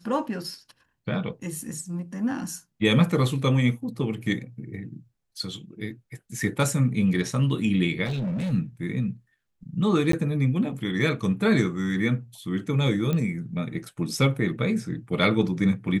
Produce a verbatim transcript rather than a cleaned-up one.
propios. Claro. Es, es muy tenaz. Y además te resulta muy injusto porque eh, se su- eh, si estás en- ingresando ilegalmente, en- no deberías tener ninguna prioridad, al contrario, deberían subirte a un avión y ma- expulsarte del país. Y por algo tú tienes políticas